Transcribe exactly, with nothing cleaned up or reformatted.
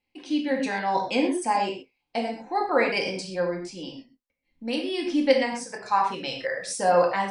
Keep your journal in sight and incorporate it into your routine. Maybe you keep it next to the coffee maker, so as